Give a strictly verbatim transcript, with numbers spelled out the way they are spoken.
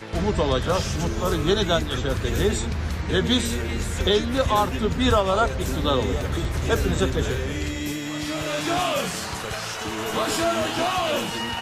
Umut olacağız. Umutları yeniden yeşerteceğiz. Ve biz elli artı bir alarak iktidar olacağız. Hepinize teşekkür ederim. Başaracağız!